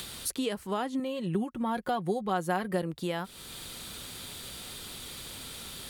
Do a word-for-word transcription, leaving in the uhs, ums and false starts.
اس کی افواج نے لوٹ مار کا وہ بازار گرم کیا